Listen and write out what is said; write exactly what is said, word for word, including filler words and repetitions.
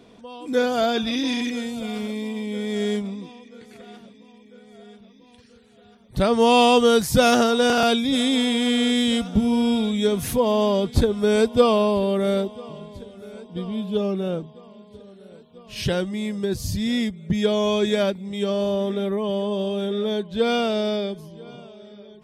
عليم تمام سهل علی بوی فاطمه دارد. بیبی جانم شمیم سیب بیاید میان راه نجف،